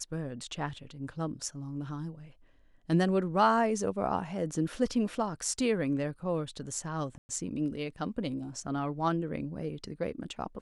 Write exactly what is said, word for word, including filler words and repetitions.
Birds chattered in clumps along the highway, and then would rise over our heads in flitting flocks, steering their course to the south and seemingly accompanying us on our wandering way to the great metropolis.